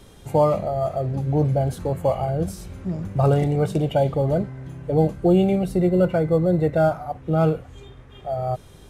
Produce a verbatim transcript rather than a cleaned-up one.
for good band score for IELTS, ভালো university try করবেন এবং ওই ইউনিভার্সিটিগুলো ট্রাই করবেন যেটা আপনার